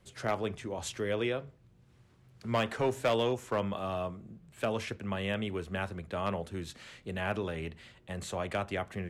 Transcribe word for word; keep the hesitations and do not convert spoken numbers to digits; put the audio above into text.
traveling to Australia. My co-fellow from um, fellowship in Miami was Matthew McDonald, who's in Adelaide, and so I got the opportunity